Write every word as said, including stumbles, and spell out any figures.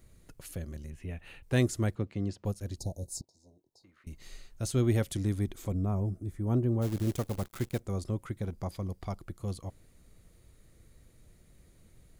families. Yeah. Thanks, Michael Kenny, sports editor at Citizen T V. That's where we have to leave it for now. If you're wondering why we didn't talk about cricket, there was no cricket at Buffalo Park because of